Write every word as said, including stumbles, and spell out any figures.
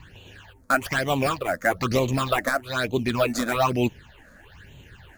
ens caiem amb l'altre, que tots els maldecaps continuen girant al voltant.